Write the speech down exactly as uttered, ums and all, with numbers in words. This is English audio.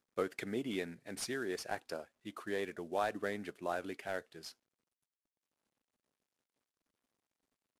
Both comedian and serious actor, he created a wide range of lively characters.